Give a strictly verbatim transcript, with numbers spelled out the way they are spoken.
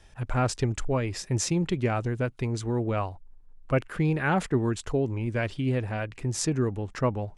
I passed him twice and seemed to gather that things were well, but Crean afterwards told me that he had had considerable trouble.